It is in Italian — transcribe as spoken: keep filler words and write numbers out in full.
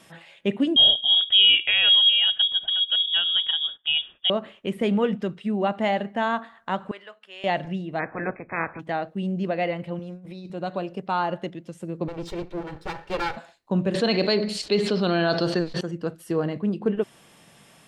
E quindi e sei molto più aperta a quello che arriva, a quello che capita, quindi magari anche un invito da qualche parte, piuttosto che, come dicevi tu, una chiacchiera con persone che poi spesso sono nella tua stessa situazione, quindi quello